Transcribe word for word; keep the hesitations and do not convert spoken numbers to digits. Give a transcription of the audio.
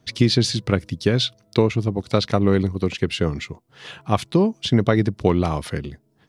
ασκήσεις τις πρακτικές, τόσο θα αποκτάς καλό έλεγχο των σκέψεών σου. Αυτό συνεπάγεται πολλά ωφέλη.